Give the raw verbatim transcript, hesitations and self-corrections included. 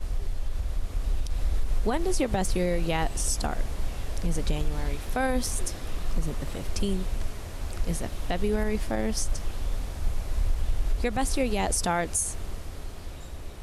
When does your best year yet start? Is it January first? Is it the fifteenth? Is it February first? Your best year yet starts